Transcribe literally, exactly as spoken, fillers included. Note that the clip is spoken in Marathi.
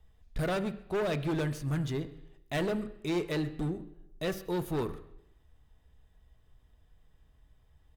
ठराविक कोॲग्युलंट्स म्हणजे ॲलम A L two S O four.